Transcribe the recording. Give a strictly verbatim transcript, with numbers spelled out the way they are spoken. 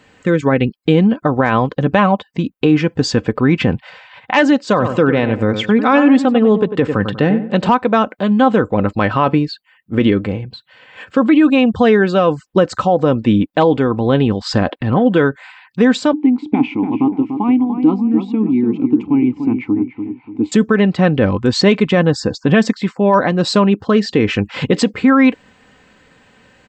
there is writing in, around, and about the Asia-Pacific region. As it's our third anniversary, I'm going to do something a little bit different today and talk about another one of my hobbies, video games. For video game players of, let's call them the elder millennial set and older, there's something special about the final dozen or so years of the twentieth century. The Super Nintendo, the Sega Genesis, the N sixty-four, and the Sony PlayStation. It's a period